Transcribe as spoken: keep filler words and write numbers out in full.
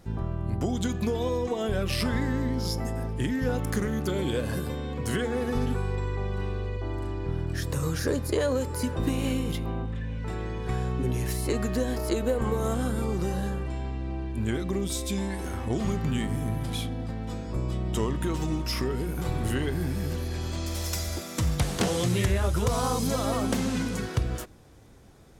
Будет новая жизнь и открытая дверь. Что же делать теперь? Мне всегда тебя мало. Не грусти, улыбнись, только в лучшее верь. Помни о главном,